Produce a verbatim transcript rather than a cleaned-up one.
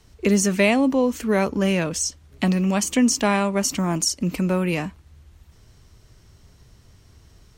It is available throughout Laos and in Western-style restaurants in Cambodia.